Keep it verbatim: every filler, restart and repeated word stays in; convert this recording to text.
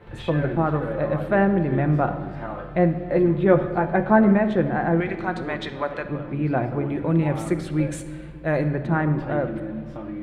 from the part of a, a family member. And, and yo, I, I can't imagine, I, I really can't imagine what that would be like when you only have six weeks uh, in the time uh,